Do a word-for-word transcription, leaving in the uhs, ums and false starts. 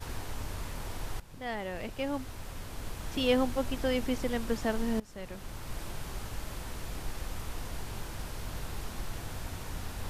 Claro, es que es un, sí, es un poquito difícil empezar desde cero.